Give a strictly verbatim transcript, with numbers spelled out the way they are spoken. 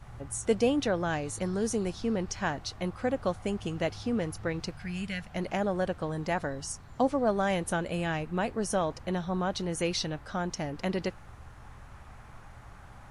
The danger lies in losing the human touch and critical thinking that humans bring to creative and analytical endeavors. Over-reliance on A I might result in a homogenization of content and a